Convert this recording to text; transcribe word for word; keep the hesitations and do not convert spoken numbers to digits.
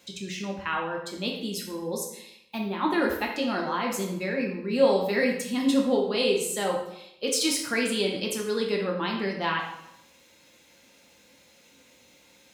institutional power to make these rules. And now they're affecting our lives in very real, very tangible ways. So it's just crazy. And it's a really good reminder that